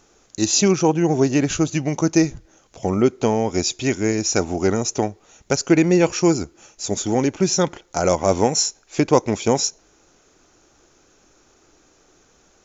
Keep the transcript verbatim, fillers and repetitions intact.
Et si aujourd'hui on voyait les choses du bon côté ? Prendre le temps, respirer, savourer l'instant. Parce que les meilleures choses sont souvent les plus simples. Alors avance, fais-toi confiance.